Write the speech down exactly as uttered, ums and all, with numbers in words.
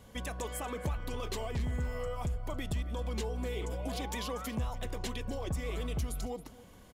Ведь я тот самый Фатула Крой. Победить новый ноунейм. Уже вижу финал, это будет мой день. Я не чувствую